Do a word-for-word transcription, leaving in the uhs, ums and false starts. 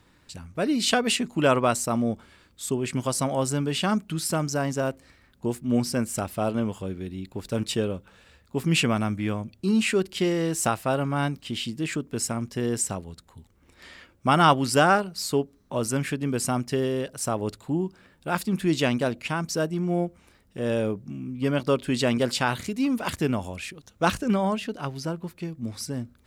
ولی شبش کوله رو بستم و صبحش میخواستم آزم بشم، دوستم زنگ زد گفت محسن سفر نمیخوای بری؟ گفتم چرا؟ گفت میشه منم بیام. این شد که سفر من کشیده شد به سمت سوادکوه. من و ابوذر صبح آزم شدیم به سمت سوادکوه، رفتیم توی جنگل کمپ زدیم و یه مقدار توی جنگل چرخیدیم. وقت نهار شد وقت نهار شد ابوذر گفت که محسن